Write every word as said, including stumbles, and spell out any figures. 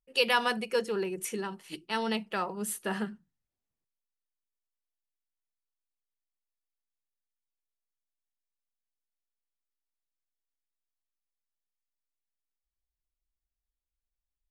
কেডা আমার দিকেও চলে গেছিলাম, এমন একটা অবস্থা।